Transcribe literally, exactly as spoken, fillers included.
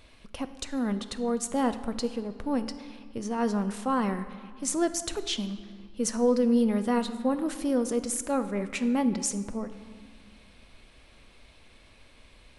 kept turned towards that particular point, his eyes on fire, his lips twitching, his whole demeanor that of one who feels a discovery of tremendous importance.